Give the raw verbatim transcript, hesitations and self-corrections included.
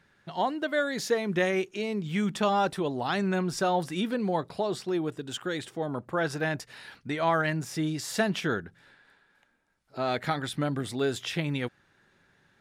On the very same day in Utah, to align themselves even more closely with the disgraced former president, the R N C censured uh, Congress members Liz Cheney